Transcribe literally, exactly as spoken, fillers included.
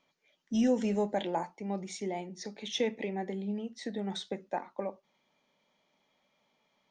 Io vivo per l'attimo di silenzio che c'è prima dell'inizio di uno spettacolo.